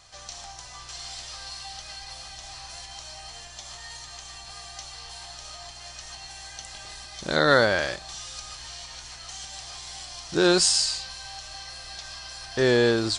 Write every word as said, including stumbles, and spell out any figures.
Alright. This is